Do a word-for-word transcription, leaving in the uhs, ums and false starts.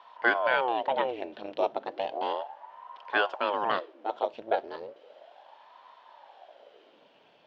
แม่ก็ยังเห็นทำตัวปกตินะใครจะไปรู้ล่ะว่าเขาคิดแบบนั้น